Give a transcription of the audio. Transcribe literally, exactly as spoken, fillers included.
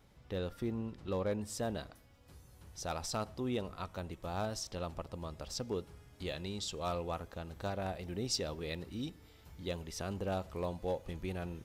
Delvin Lorenzana. Salah satu yang akan dibahas dalam pertemuan tersebut yakni soal warga negara Indonesia W N I yang disandra kelompok pimpinan